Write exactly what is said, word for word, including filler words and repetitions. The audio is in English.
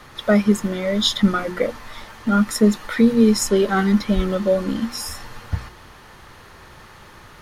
by his marriage to Margaret, Knox's previously unattainable niece.